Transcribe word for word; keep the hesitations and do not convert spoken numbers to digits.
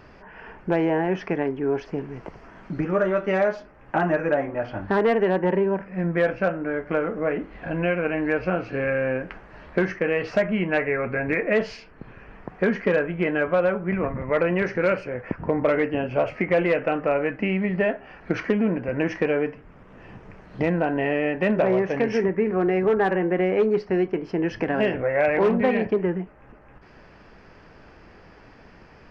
Baina euskera jo ostialbete. Bilbora joateaz, han erdera egin behar zan? Han erdera, derrigor. Han behar zan, klaro, bai, han erdera egin behar zan, ze euskara ez dakinak egoten, ez euskara dikena badau Bilbon, bardein euskara, ze konpraketan zazpikalia tanta beti ibilde, euskaldunetan euskara beti. Dendan, denda bai, baten euskaldune Bilbon, egon arren bere egin izte deken izan euskara bai. Ez, bai, egon dire.